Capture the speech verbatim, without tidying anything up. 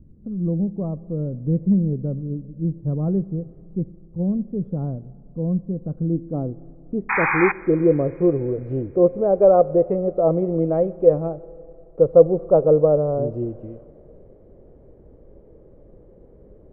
लोगों को आप देखेंगे इस हवाले से कि कौन से शायर, कौन से तख्लीक़कार किस तख्लीक़ के लिए मशहूर हुए जी। तो उसमें अगर आप देखेंगे तो अमीर मीनाई के यहाँ तसव्वुफ़ का गलबा रहा है जी जी